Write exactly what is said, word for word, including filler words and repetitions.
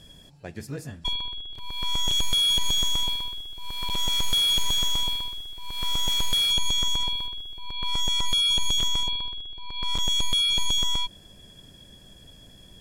Like, just listen.